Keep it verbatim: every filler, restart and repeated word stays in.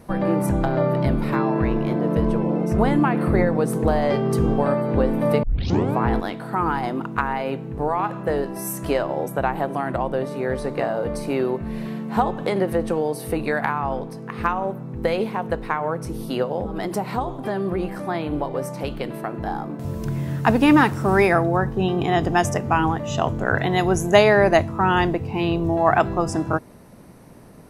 Importance of empowering individuals. When my career was led to work with victims of violent crime, I brought those skills that I had learned all those years ago to help individuals figure out how they have the power to heal and to help them reclaim what was taken from them. I began my career working in a domestic violence shelter, and it was there that crime became more up close and personal.